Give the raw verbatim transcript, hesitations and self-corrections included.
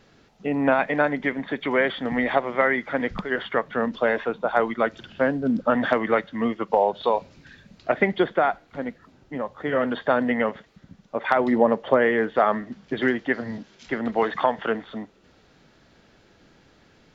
in uh, in any given situation, and we have a very kind of clear structure in place as to how we'd like to defend and, and how we'd like to move the ball. So I think just that kind of, you know, clear understanding of, of how we want to play is um is really given given the boys confidence. And